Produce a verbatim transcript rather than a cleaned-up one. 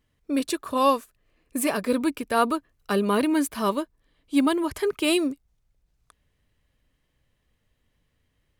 مےٚ چھ خوف ز اگر بہٕ کتابہٕ المارِ منٛز تھاوٕ، یمن وۄتھن کیمۍ۔